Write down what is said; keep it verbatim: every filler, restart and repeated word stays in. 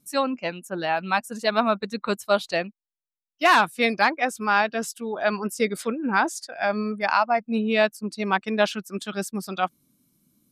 Optionen kennenzulernen. Magst du dich einfach mal bitte kurz vorstellen? Ja, vielen Dank erstmal, dass du ähm, uns hier gefunden hast. Ähm, wir arbeiten hier zum Thema Kinderschutz im Tourismus und auch